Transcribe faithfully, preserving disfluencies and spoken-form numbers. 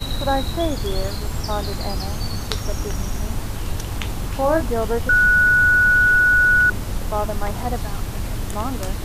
"What I say, dear," responded Emma, and picked up dignity. "Poor Gilbert bother my head about for longer."